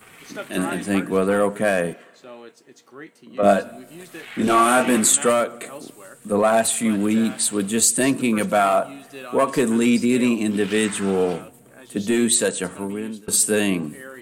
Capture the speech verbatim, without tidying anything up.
and, and think, well, they're okay. So it's it's great to use. But we've used it, you know, I've been struck the last few weeks with just thinking about what could lead any individual to do such a horrendous thing.